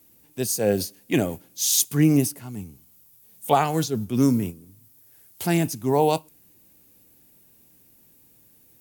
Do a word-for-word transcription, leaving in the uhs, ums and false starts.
that says, you know, spring is coming. Flowers are blooming. Plants grow up.